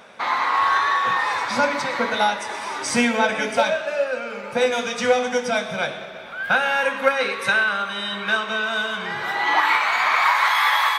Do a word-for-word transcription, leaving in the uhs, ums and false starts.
Just let me check with the lads, see who had a good time. Pano, did you have a good time tonight? I had a great time in Melbourne.